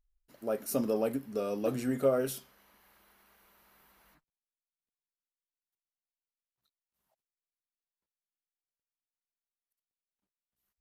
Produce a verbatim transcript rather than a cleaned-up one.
like some of the like the luxury cars.